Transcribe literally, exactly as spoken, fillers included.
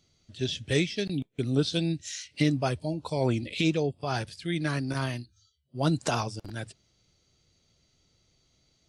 participation. You can listen in by phone calling eight oh five, three nine nine, one thousand. That's